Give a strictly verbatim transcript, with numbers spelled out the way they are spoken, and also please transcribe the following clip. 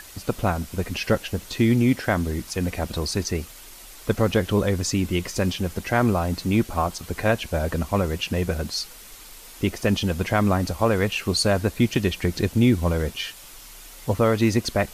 is the plan for the construction of two new tram routes in the capital city. The project will oversee the extension of the tram line to new parts of the Kirchberg and Hollerich neighbourhoods. The extension of the tram line to Hollerich will serve the future district of New Hollerich. Authorities expect